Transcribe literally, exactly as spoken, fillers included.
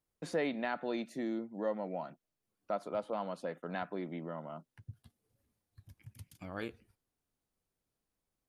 say Napoli two, Roma one. That's what that's what I'm gonna say for Napoli v Roma. All right.